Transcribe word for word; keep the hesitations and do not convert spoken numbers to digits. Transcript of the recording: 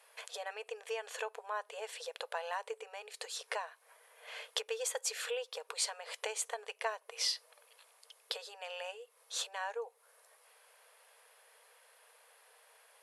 Για να μην την δει ανθρώπου μάτι, έφυγε από το παλάτι ντυμένη φτωχικά και πήγε στα τσιφλίκια που ίσα με χτες ήταν δικά της και έγινε, λέει, χιναρού.